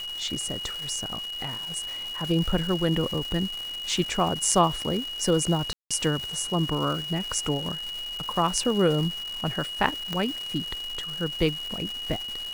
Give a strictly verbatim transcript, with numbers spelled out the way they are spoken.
she said to herself as, having put her window open, she trod softly, so as not to disturb the slumberer next door, across her room on her fat white feet to her big white bed.